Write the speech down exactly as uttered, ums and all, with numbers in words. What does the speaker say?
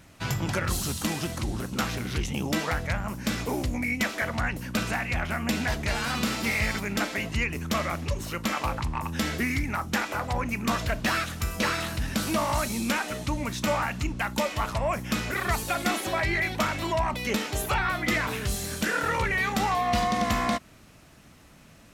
Кружит, кружит, кружит в нашей жизни ураган. У меня в кармане подзаряженный наган. Нервы на пределе, коротнувшие провода. Иногда того немножко дах, дах. Но не надо думать, что один такой плохой. Просто на своей подлодке сам я рулевой.